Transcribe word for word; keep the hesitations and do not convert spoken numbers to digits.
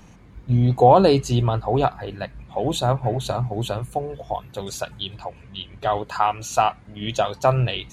如果你自問好有毅力，好想好想好想瘋狂做實驗同研究探索宇宙真理